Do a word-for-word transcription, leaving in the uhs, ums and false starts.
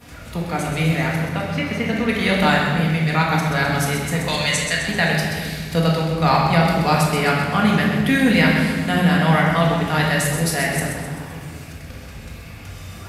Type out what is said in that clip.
tukkansa vihreäksi, mutta sitten siitä tulikin jotain, mihin Mimmi rakastui ja mä siis sekoimin sitten pitänyt tuota tukkaa jatkuvasti ja animen tyyliä nähdään Noran albumitaiteessa useissa